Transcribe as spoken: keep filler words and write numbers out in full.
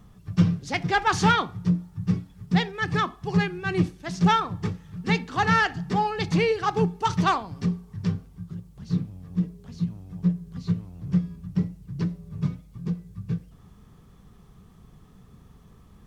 Vous êtes qu'un passant. Mais maintenant, pour les manifestants, les grenades, on les tire à bout portant. Répression, répression, répression.